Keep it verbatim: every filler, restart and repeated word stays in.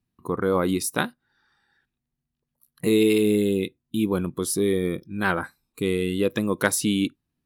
correo ahí está. Eh, y bueno, pues eh, nada, que ya tengo casi